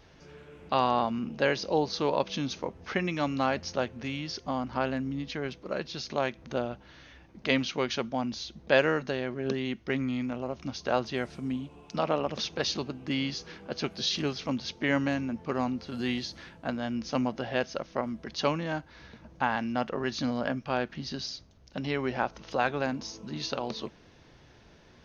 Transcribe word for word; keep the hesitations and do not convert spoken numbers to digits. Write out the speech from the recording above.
Um, there's also options for printing on knights like these on Highland Miniatures, but I just like the Games Workshop ones better. They are really bringing a lot of nostalgia for me. Not a lot of special with these. I took the shields from the Spearmen and put onto these, and then some of the heads are from Bretonnia and not original Empire pieces. And here we have the Flagellands. These are also